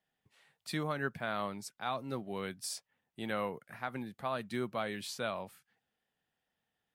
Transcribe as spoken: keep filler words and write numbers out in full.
two hundred pounds out in the woods, you know, having to probably do it by yourself.